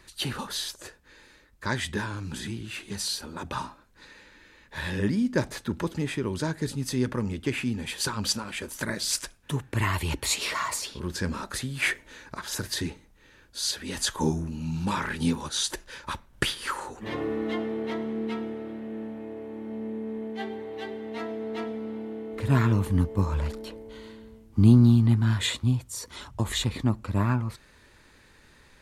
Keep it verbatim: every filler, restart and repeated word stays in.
Chtivost. Každá mříž je slabá. Hlídat tu potměšilou zákeřnici je pro mě těžší, než sám snášet trest. Tu právě přichází. V ruce má kříž a v srdci světskou marnivost a pýchu. Královno, pohleď. Nyní nemáš nic, o všechno králov.